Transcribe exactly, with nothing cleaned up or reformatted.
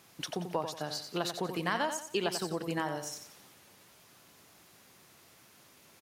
compostes, les coordinades i les subordinades.